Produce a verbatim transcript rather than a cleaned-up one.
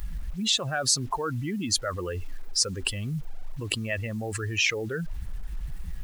"We shall have some court beauties, Beverly," said the king, looking at him over his shoulder.